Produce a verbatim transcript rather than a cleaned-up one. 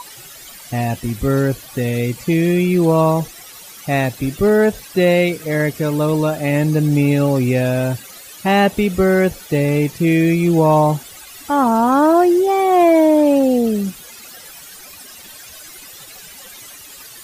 Happy birthday to you all. Happy birthday, Erica, Lola, and Amelia. Happy birthday to you all. Aw, yay!